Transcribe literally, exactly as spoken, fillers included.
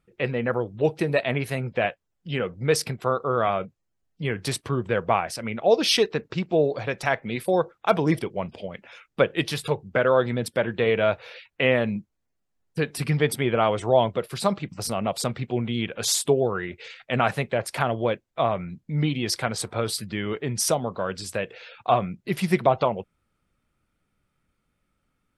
and they never looked into anything that, you know, misconfirm or, uh, you know, disprove their bias. I mean, all the shit that people had attacked me for, I believed at one point, but it just took better arguments, better data, and to, to convince me that I was wrong. But for some people, that's not enough. Some people need a story. And I think that's kind of what um, media is kind of supposed to do in some regards, is that um, if you think about Donald